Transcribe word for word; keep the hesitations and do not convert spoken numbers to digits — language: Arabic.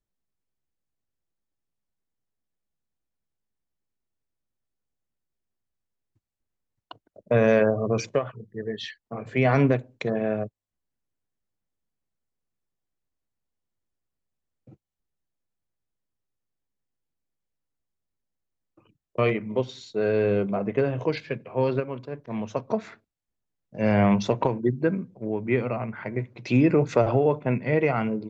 آه رشح لك يا باشا، آه، في عندك آه طيب بص، آه بعد كده هيخش، هو زي ما قلت لك كان مثقف، آه مثقف جدا وبيقرأ عن حاجات كتير، فهو كان قاري عن